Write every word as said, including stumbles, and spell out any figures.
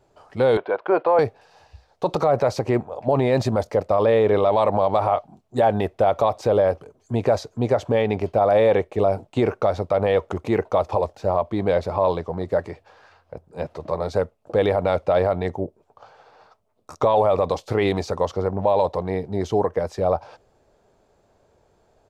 löytyy. Et kyllä toi, totta kai tässäkin moni ensimmäistä kertaa leirillä varmaan vähän jännittää, katselee, että mikäs, mikäs meininki täällä Eerikkilä kirkkaissa, tai ne ei ole kyllä kirkkaat valot, sehän on pimeä se halliko mikäkin. Et, et, tota, se pelihän näyttää ihan niin kuin kauhealta tuossa striimissä, koska se valot on niin, niin surkeat siellä.